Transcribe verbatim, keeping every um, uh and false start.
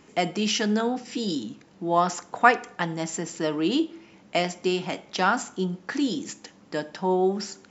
additional fee was quite unnecessary as they had just increased the tolls